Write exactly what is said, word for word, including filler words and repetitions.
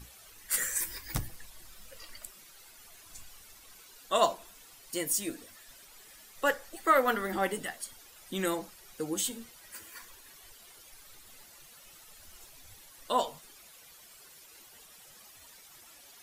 Oh, didn't see you there. But you're probably wondering how I did that. You know, the whooshing. Oh.